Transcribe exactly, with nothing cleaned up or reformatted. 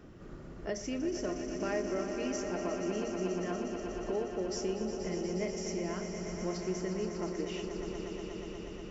A series of biographies about Lee Wee Nam, Goh Poh Seng and Lynnette Seah was recently published.